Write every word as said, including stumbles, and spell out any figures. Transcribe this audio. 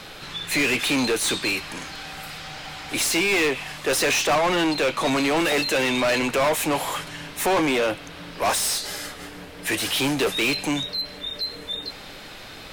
für ihre Kinder zu beten. Ich sehe das Erstaunen der Kommunioneltern in meinem Dorf noch vor mir. Was? Für die Kinder beten?